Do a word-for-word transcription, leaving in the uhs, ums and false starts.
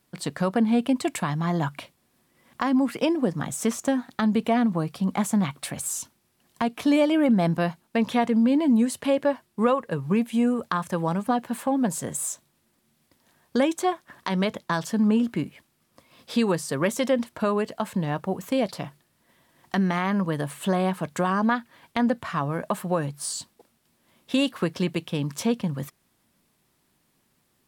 to Copenhagen to try my luck. I moved in with my sister and began working as an actress. I clearly remember when Kerteminde newspaper wrote a review after one of my performances. Later, I met Alton Melby. He was the resident poet of Nørrebro Theatre, a man with a flair for drama and the power of words. He quickly became taken with